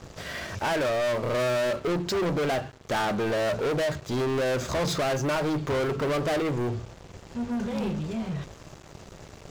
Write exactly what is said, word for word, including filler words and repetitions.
Alors, euh, autour de la table, Aubertine, Françoise, Marie-Paul, comment allez-vous? Très bien.